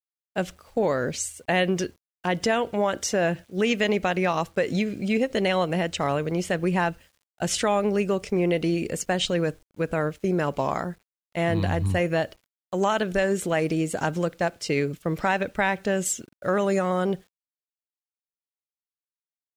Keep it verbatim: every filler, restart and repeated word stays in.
Of course. And I don't want to leave anybody off, but you, you hit the nail on the head, Charlie, when you said we have a strong legal community, especially with, with our female bar. And mm-hmm. I'd say that a lot of those ladies I've looked up to from private practice early on